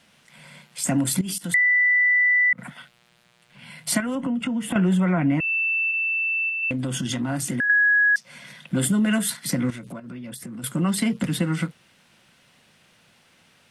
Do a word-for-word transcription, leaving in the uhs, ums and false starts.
Estamos listos para el programa. Saludo con mucho gusto a Luz Balvanera, viendo sus llamadas telefónicas. Los números, se los recuerdo, ya usted los conoce, pero se los recuerdo.